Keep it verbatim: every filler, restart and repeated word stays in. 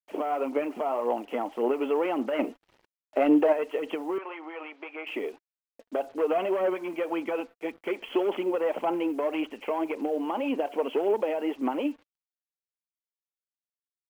father and grandfather on council. It was around them. And uh, it's, it's a really, really big issue. But well, the only way we can get, we've got to keep sourcing with our funding bodies to try and get more money. That's what it's all about, is money.